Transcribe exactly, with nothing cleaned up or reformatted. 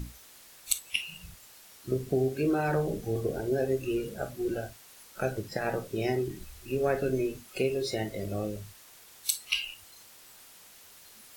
Lupur gimaro buto anywogigi abula ka gicato pien giwaco ni kelo cente loyo.